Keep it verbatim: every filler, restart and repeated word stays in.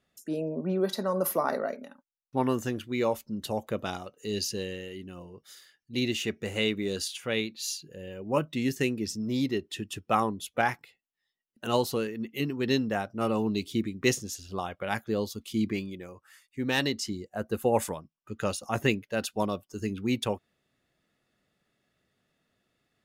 being rewritten on the fly right now. One of the things we often talk about is, uh, you know, leadership behaviors, traits. Uh, what do you think is needed to, to bounce back? And also in, in within that, not only keeping businesses alive, but actually also keeping, you know, humanity at the forefront, because I think that's one of the things we talk